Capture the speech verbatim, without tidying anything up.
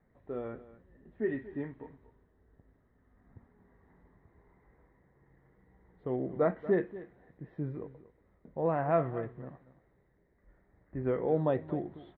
the it's really simple. So that's it. This is all I have right now. These are all my tools.